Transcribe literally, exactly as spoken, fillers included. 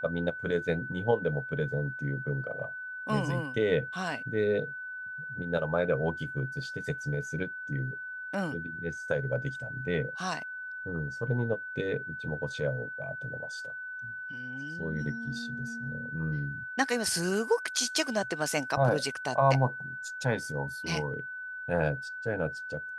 みんなプレゼン、日本でもプレゼンっていう文化が根付いて、うんうんはい、で、みんなの前では大きく映して説明するっていう、うん、ビジネススタイルができたんで、はいうん、それに乗って、うちもこうシェアをガーッと伸ばした。そういう歴史ですね。うん。なんか今すごくちっちゃくなってませんか、はい、プロジェクターって。ああ、もうちっちゃいですよ、すごい。ええ、ちっちゃいのはちっちゃく